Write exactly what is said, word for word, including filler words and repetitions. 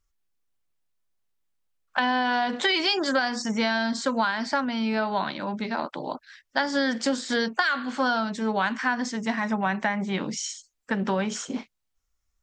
呃，最近这段时间是玩上面一个网游比较多，但是就是大部分就是玩它的时间还是玩单机游戏更多一些。